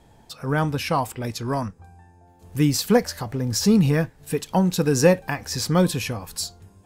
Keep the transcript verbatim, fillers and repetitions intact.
around the shaft later on. These flex couplings seen here fit onto the Z-axis motor shafts.